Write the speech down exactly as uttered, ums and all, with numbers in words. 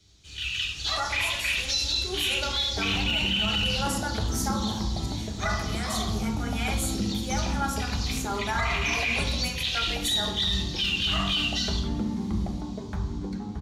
Relacionamento saudável. Uma criança que reconhece o que é um relacionamento saudável tem muito menos propensão